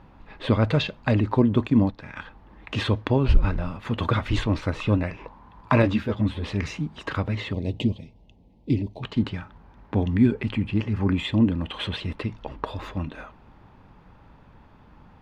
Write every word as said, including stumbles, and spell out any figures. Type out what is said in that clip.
se rattache à l'école documentaire, qui s'oppose à la photographie sensationnelle. À la différence de celle-ci, il travaille sur la durée et le quotidien pour mieux étudier l'évolution de notre société en profondeur.